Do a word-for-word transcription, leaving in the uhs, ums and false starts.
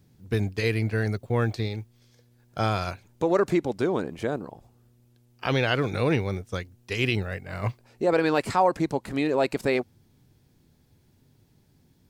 been dating during the quarantine. Uh, but what are people doing in general? I mean, I don't know anyone that's like dating right now. Yeah, but I mean, like, how are people communicating? Like, if they